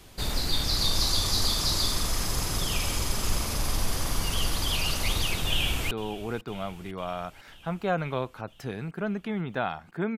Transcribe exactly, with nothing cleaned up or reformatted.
또 오랫동안 우리와 함께하는 것 같은 그런 느낌입니다. 금